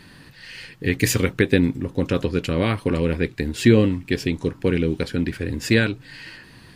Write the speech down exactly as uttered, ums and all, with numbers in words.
eh, que se respeten los contratos de trabajo, las horas de extensión, que se incorpore la educación diferencial.